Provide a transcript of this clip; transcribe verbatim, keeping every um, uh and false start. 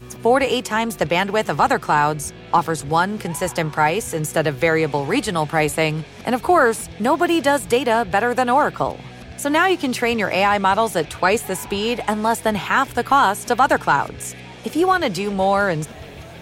four to eight times the bandwidth of other clouds, offers one consistent price instead of variable regional pricing, and of course, nobody does data better than Oracle. So now you can train your A I models at twice the speed and less than half the cost of other clouds. If you want to do more and